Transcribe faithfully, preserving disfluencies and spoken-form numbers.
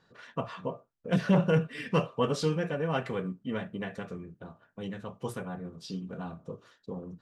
まあ、わまあ、私の中ではあくまで今田舎というか、まあ、田舎っぽさがあるようなシーンだなと、そう